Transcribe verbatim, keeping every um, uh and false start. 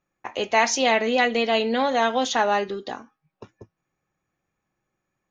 eta Asia erdialderaino dago zabalduta.